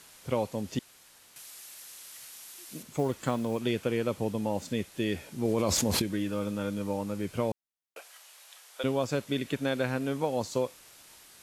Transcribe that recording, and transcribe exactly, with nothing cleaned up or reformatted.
prata om tid. Folk kan nog leta reda på de avsnitt i våras måste ju bli då, eller när det nu var när vi pratade. Men oavsett vilket när det här nu var så